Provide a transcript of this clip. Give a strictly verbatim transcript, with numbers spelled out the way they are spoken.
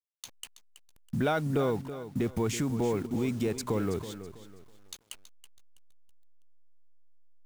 Black dog dey pursue ball wey get colors.